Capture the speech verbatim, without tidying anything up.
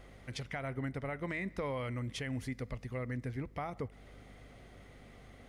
cercare argomento per argomento, non c'è un sito particolarmente sviluppato.